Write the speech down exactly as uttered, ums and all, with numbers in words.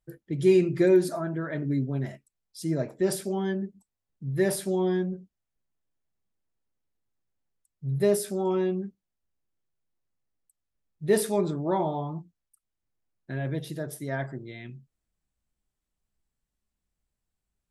the game goes under and we win it. See, like this one, this one, this one, this one's wrong. And I bet you that's the Akron game.